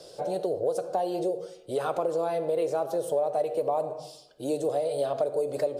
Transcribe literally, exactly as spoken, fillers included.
तो हो सकता है ये जो यहाँ पर जो है मेरे हिसाब से सोलह तारीख के बाद ये जो है यहाँ पर कोई विकल्प